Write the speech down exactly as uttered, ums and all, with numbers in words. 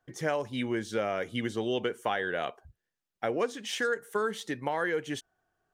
could tell he was uh, he was a little bit fired up. I wasn't sure at first. Did Mario just